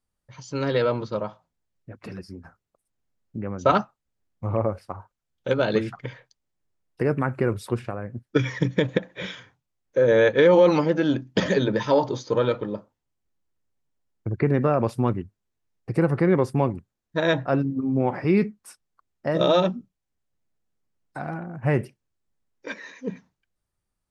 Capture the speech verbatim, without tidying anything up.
حاسس انها اليابان بصراحة. يا ابن اللذينه، الجمال ده. صح؟ اه صح. عيب خش. عليك. انت جت معاك كده بس خش عليا. آه، ايه هو المحيط اللي, اللي بيحوط استراليا كلها؟ فاكرني بقى بصمجي؟ انت كده فاكرني بصمجي. ها. المحيط اه. ال آه هادي.